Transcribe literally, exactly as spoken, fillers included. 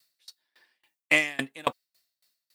And in a